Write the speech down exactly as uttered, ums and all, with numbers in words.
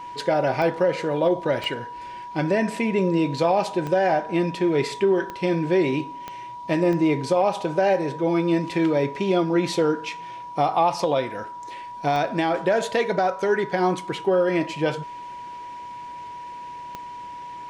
It's got a high pressure, a low pressure. I'm then feeding the exhaust of that into a Stewart ten V, and then the exhaust of that is going into a P M Research uh, oscillator. Uh, now it does take about thirty pounds per square inch just